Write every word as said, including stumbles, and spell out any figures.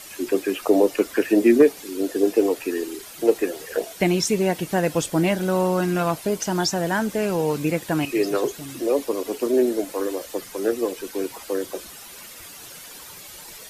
Entonces, como esto es prescindible, evidentemente no quieren, no quieren dejar. ¿Tenéis idea quizá de posponerlo en nueva fecha más adelante o directamente? Sí, no, no, por nosotros no hay ningún problema posponerlo, no se puede posponer.